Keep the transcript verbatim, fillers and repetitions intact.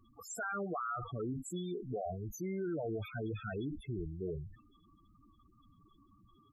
生話佢知黃珠路係喺屯門。